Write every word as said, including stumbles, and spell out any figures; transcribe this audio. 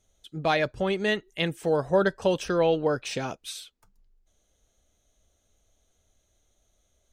by appointment and for horticultural workshops.